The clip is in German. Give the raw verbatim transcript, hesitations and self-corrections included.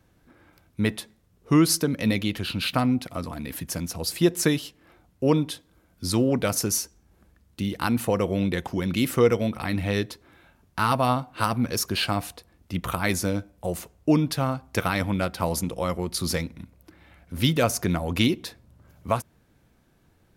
mit höchstem energetischen Stand, also ein Effizienzhaus vierzig, und so, dass es die Anforderungen der Q N G-Förderung einhält, aber haben es geschafft, die Preise auf unter dreihunderttausend Euro zu senken. Wie das genau geht, was